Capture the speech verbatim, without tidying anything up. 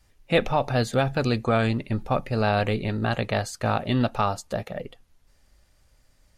Hip hop has rapidly grown in popularity in Madagascar in the past decade.